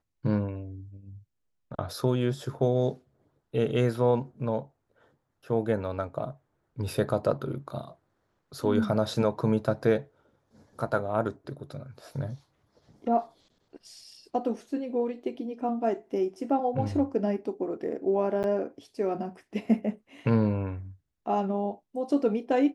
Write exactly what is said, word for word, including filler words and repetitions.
うーん。あ、そういう手法、え、映像の表現のなんか見せ方というか、そういううん。話の組み立て方があるってことなんですね。いや、すあと普通に合理的に考えて、一番面白うん。くないところで終わる必要はなくて うん。あの、もうちょっと見たい